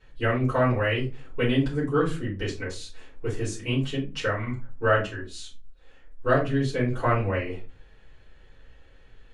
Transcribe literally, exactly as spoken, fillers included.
Young Conway went into the grocery business with his ancient chum, Rogers. Rogers and Conway